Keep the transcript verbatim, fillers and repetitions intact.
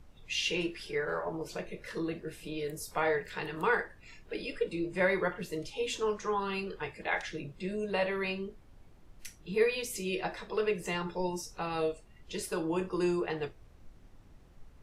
shape here, almost like a calligraphy inspired kind of mark. But you could do very representational drawing. I could actually do lettering. Here you see a couple of examples of just the wood glue and the